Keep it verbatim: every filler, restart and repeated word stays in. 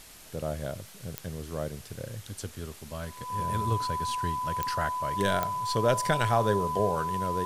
that I have and, and was riding today. It's a beautiful bike. Yeah. It, it looks like a street, like a track bike. Yeah. So that's kind of how they were born. You know, they